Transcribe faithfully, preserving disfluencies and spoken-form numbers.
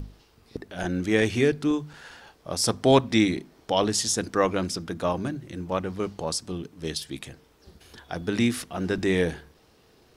And we are here to uh, support the policies and programs of the government in whatever possible ways we can. I believe under the